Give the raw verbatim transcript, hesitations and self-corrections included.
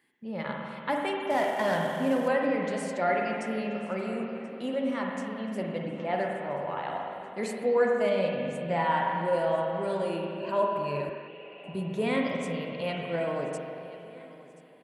Yeah. I think that, um, you know, whether you're just starting a team or you even have teams that have been together for a while, there's four things that will really help you begin a team and grow a team.